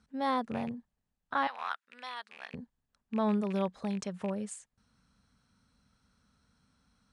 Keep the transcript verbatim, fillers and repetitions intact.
Madeline, I want Madeline, moaned the little plaintive voice.